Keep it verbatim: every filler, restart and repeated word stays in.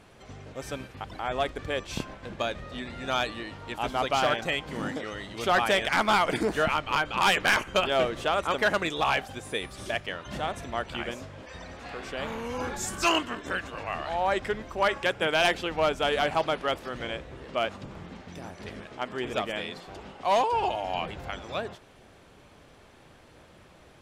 Listen, I, I like the pitch, but you, you're not. You're, if this was like buying. Shark Tank, you were. You were. You Shark Tank, I'm out. You're. I'm. I'm. I am out. Yo, shout out to I don't care how many lives this saves. Back air. Shout out to Mark nice. Cuban. Crochet. Stomping Pedro. Oh, I couldn't quite get there. That actually was. I, I held my breath for a minute, but God damn it, I'm breathing again. Stage. Oh, he found the ledge.